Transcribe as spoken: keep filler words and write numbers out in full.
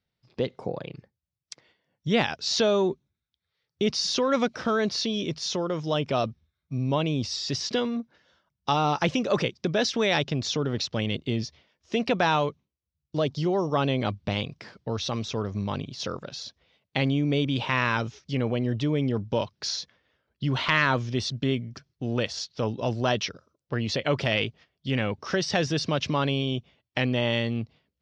Bitcoin? Yeah, so it's sort of a currency. It's sort of like a money system. Uh, I think, okay, the best way I can sort of explain it is think about like you're running a bank or some sort of money service. And you maybe have, you know, when you're doing your books, you have this big list, a, a ledger, where you say, okay, you know, Chris has this much money, and then